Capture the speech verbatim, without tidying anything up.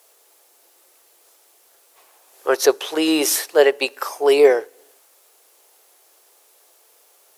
Lord, so please let it be clear